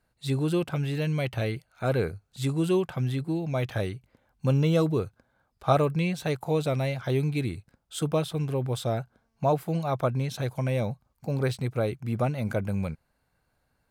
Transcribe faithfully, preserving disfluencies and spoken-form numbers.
जिगुजौ थामजिदाइन मायथाइ आरो जिगुजौ थामजिगु मायथाइ मोननैयावबो भारतनि सायख' जानाय हायुंगिरि सुभाष चंद्र बसआ मावफुं आफादनि सायख'नायाव कंग्रेसनिफ्राय बिबान एंगारदोंमोन।